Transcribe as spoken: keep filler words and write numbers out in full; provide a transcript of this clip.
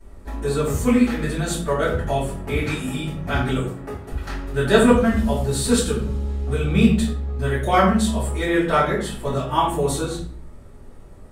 is a fully indigenous product of A D E Bangalore. The development of this system will meet the requirements of aerial targets for the armed forces